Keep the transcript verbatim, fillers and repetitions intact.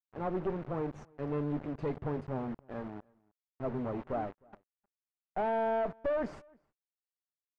and I'll be giving points, and then you can take points home and have them while you cry. Uh, first,